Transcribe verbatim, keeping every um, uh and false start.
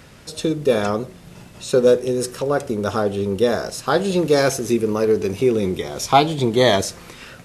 tube down so that it is collecting the hydrogen gas. Hydrogen gas is even lighter than helium gas. Hydrogen gas